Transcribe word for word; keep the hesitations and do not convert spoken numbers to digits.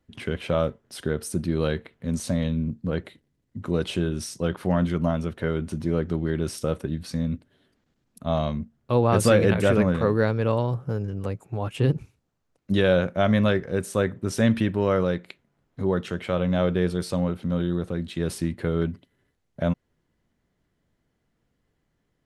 trick shot scripts to do like insane like glitches, like four hundred lines of code to do like the weirdest stuff that you've seen. Um, Oh wow, it's so you like can it actually like definitely, program it all and then like watch it. yeah. I mean, like it's like the same people are like who are trick shotting nowadays are somewhat familiar with like G S C code and